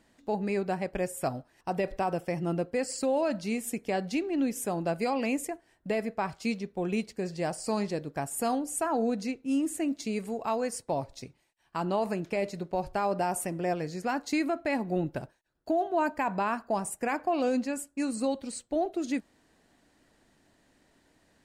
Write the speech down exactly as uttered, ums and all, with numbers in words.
por meio da repressão. A deputada Fernanda Pessoa disse que a diminuição da violência deve partir de políticas de ações de educação, saúde e incentivo ao esporte. A nova enquete do portal da Assembleia Legislativa pergunta: como acabar com as cracolândias e os outros pontos de